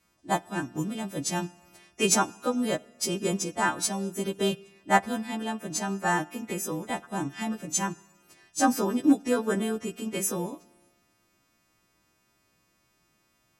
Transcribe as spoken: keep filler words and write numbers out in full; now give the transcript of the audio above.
đạt khoảng bốn mươi lăm phần trăm. Tỷ trọng công nghiệp, chế biến chế tạo trong giê đê pê đạt hơn hai mươi lăm phần trăm và kinh tế số đạt khoảng hai mươi phần trăm. Trong số những mục tiêu vừa nêu thì kinh tế số